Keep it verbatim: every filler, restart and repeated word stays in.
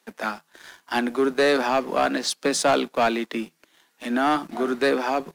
And Gurudev have one special quality. You know, Gurudev have